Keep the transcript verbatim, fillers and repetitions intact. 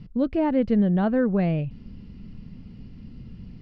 Look at it in another way.